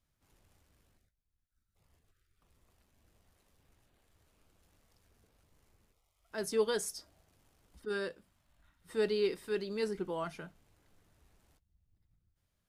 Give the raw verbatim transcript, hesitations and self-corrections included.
Als Jurist. Für, für die, für die Musicalbranche.